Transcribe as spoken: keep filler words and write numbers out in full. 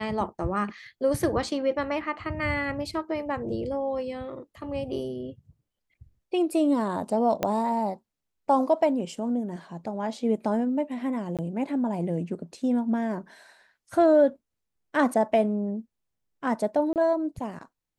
หรอกแต่ว่ารู้สึกว่าชีวิตมันไม่พัฒนาไม่ชอบตัวเองแบบนี้เลยอะทำไงดีจริงๆอ่ะจะบอกว่าตองก็เป็นอยู่ช่วงหนึ่งนะคะตองว่าชีวิตตองไม่ไม่พัฒนาเลยไม่ทำอะไรเลยอยู่กับที่มากๆคืออาจจะเป็นอาจจะต้องเริ่มจาก